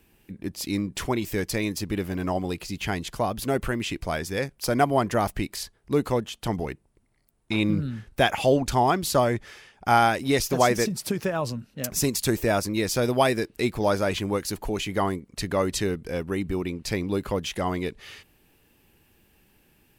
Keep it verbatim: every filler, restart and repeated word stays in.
it's in twenty thirteen. It's a bit of an anomaly because he changed clubs. No premiership players there. So number one draft picks, Luke Hodge, Tom Boyd, in mm. that whole time. So uh, yes, the That's way that since two thousand, yeah, since two thousand, yeah. So the way that equalisation works, of course, you're going to go to a rebuilding team. Luke Hodge going at